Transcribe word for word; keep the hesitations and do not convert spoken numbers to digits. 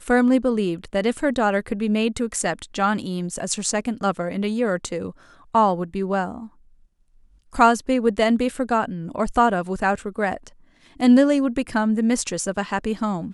firmly believed that if her daughter could be made to accept John Eames as her second lover in a year or two, all would be well. Crosbie would then be forgotten or thought of without regret, and Lily would become the mistress of a happy home,